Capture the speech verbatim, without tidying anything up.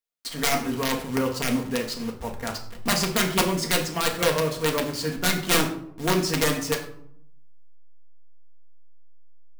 Instagram as well for real-time updates on the podcast. Massive thank you once again to my co-host Lee Robinson. Thank you once again to